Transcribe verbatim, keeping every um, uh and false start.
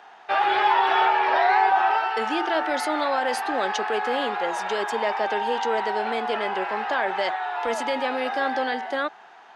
Dhjetra persona u arrestuan që prej të njëjtës, gjë e cila ka tërhequr edhe vëmendjen e ndërkombëtarëve. Presidenti amerikan Donald Trump